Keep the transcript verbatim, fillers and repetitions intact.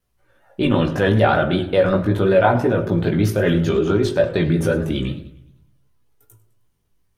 Inoltre gli arabi erano più tolleranti dal punto di vista religioso rispetto ai bizantini.